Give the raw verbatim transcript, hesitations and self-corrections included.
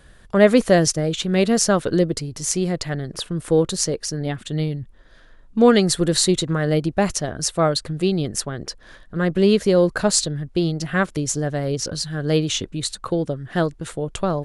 On every Thursday, she made herself at liberty to see her tenants from four to six in the afternoon. Mornings would have suited my lady better as far as convenience went, and I believe the old custom had been to have these levées, as her ladyship used to call them, held before twelve.